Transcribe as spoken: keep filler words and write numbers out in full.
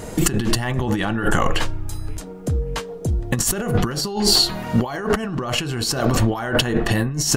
to detangle the undercoat. Instead of bristles, wire pin brushes are set with wire type pins